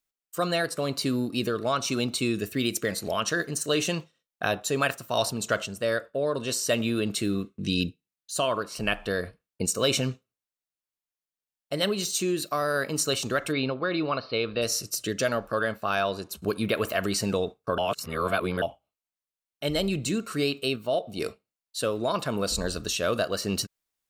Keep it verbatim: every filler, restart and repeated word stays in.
From there, it's going to either launch you into the three D Experience Launcher installation, uh, so you might have to follow some instructions there, or it'll just send you into the SOLIDWORKS connector installation. And then we just choose our installation directory. You know, where do you want to save this? It's your general program files. It's what you get with every single program in your NeuroVet. And then you do create a vault view. So longtime listeners of the show that listen to